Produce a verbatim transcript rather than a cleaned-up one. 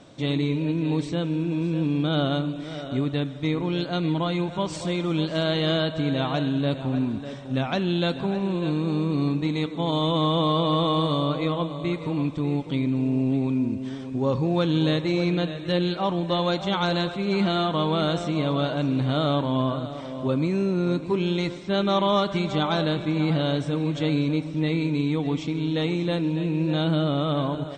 أجل مسمى يدبر الأمر يفصل الآيات لعلكم لعلكم بلقاء ربكم توقنون وهو الذي مد الأرض وجعل فيها رواسي وأنهارا ومن كل الثمرات جعل فيها زوجين اثنين يغشي الليل النهار